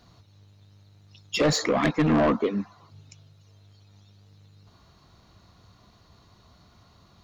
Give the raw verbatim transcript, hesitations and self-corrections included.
just like an organ.